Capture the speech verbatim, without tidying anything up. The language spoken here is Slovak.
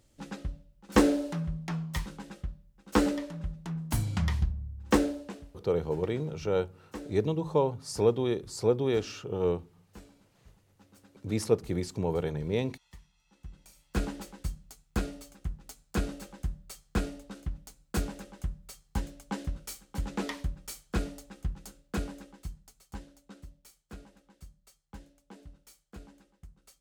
O ktorej hovorím, že jednoducho sleduje, sleduješ e, výsledky výskumov verejnej mienky.